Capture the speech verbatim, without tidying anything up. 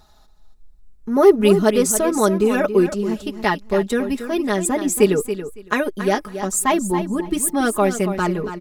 মই বৃহদেশ্বৰ মন্দিৰৰ ঐতিহাসিক তাৎপৰ্য্যৰ বিষয়ে নাজানিছিলো আৰু ইয়াক সঁচাই বহুত বিস্ময়কৰ যেন পালোঁ।